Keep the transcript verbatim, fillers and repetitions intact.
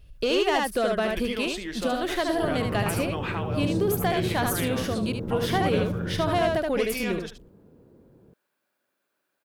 এই রাজদরবার থেকে জনসাধারণের কাছে হিন্দুস্তানি শাস্ত্রীয় সঙ্গীত প্রসারে সহায়তা করেছিল।